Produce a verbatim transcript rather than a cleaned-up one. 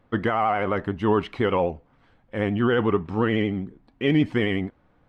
a guy like a George Kittle, and you're able to bring anything